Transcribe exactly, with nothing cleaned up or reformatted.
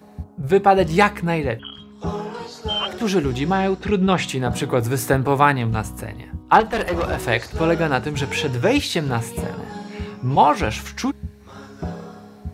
wypadać jak najlepiej. Niektórzy ludzie mają trudności na przykład z występowaniem na scenie. Alter ego efekt polega na tym, że przed wejściem na scenę możesz wczuć